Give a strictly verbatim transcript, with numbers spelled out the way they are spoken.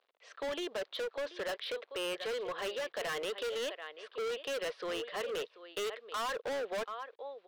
स्कूली बच्चों को सुरक्षित पेयजल मुहैया कराने के लिए स्कूल के रसोई घर में एक आर ओ वाटर